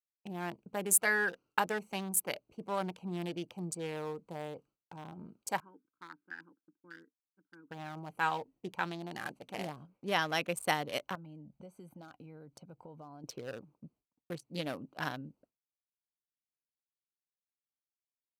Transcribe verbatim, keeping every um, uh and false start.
And but is there other things that people in the community can do that um, to help CASA, help support the program without becoming an advocate? Yeah. Yeah. Like I said, it, I mean, this is not your typical volunteer, pers- you know, um,